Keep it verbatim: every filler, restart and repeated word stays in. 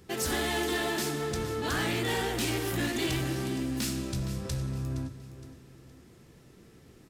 Tränen, meine Hilfe für dich.